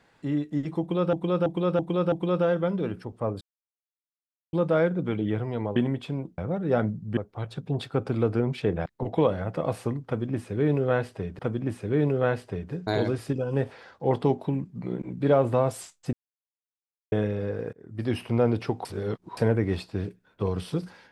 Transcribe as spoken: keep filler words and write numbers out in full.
İ- İlkokula da okula da okula da okula da okula dair ben de öyle çok fazla. Okula dair de böyle yarım yamalak benim için var. Yani bir parça pinçik hatırladığım şeyler. Okul hayatı asıl tabii lise ve üniversiteydi. Tabii lise ve üniversiteydi. Evet. Dolayısıyla hani ortaokul e, biraz daha sil- e, bir de üstünden de çok e, sene de geçti doğrusu.